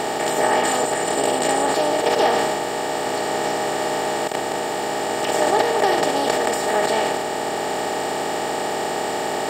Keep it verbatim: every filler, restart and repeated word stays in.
So I hope you enjoy watching the video. So what I'm going to need for this project